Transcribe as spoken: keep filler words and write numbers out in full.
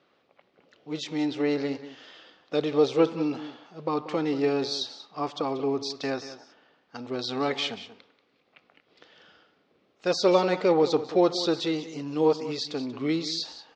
which means really that it was written about twenty years after our Lord's death and resurrection. Thessalonica was a port city in northeastern Greece,